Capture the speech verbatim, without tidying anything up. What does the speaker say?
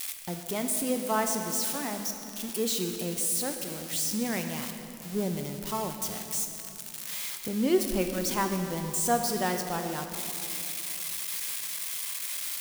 Against the advice of his friends, he issued a circular sneering at women in politics. The newspapers, having been subsidized by the